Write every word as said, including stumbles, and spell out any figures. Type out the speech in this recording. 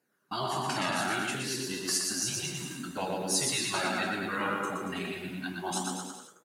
Alford House reaches its zenith above cities like Edinburgh, Copenhagen and Moscow.